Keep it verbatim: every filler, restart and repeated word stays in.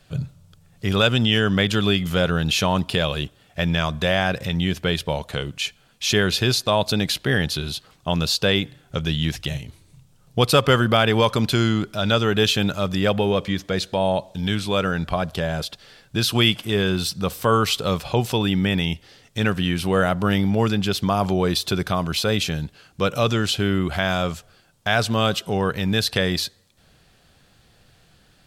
eleven-year Major League veteran Sean Kelly, and now dad and youth baseball coach, shares his thoughts and experiences on the state of the youth game. What's up, everybody? Welcome to another edition of the Elbow Up Youth Baseball newsletter and podcast. This week is the first of hopefully many interviews where I bring more than just my voice to the conversation, but others who have as much, or in this case,